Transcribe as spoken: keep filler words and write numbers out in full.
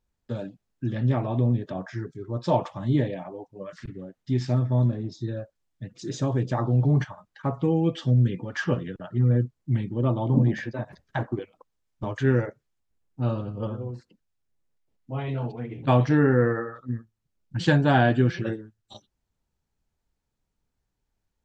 的廉价劳动力，导致比如说造船业呀，包括这个第三方的一些呃消费加工工厂，它都从美国撤离了，因为美国的劳动力实在太贵了，导致呃导致嗯现在就是